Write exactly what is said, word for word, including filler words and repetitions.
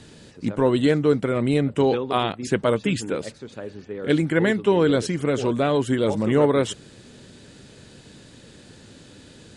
y proveyendo entrenamiento a separatistas. El incremento de la cifra de soldados y las maniobras